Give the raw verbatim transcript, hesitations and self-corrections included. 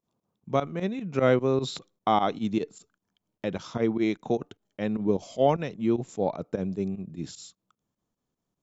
But many drivers are idiots at the highway code and will horn at you for attempting this.